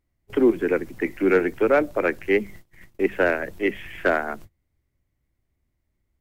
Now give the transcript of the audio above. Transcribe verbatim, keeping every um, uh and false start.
de la arquitectura electoral para que esa esa